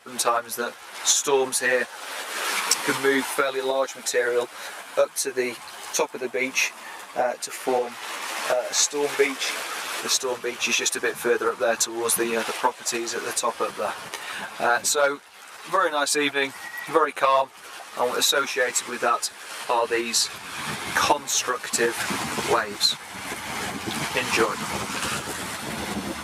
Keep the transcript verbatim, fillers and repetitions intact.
Sometimes the storms here can move fairly large material up to the top of the beach uh, to form uh, a storm beach. The storm beach is just a bit further up there towards the, uh, the properties at the top up there. Uh, so very nice evening, very calm, and associated with that are these constructive waves. Enjoy.